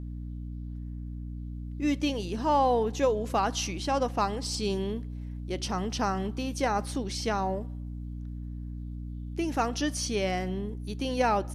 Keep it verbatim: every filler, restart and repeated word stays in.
预定以后就无法取消的房型，也常常低价促销。订房之前一定要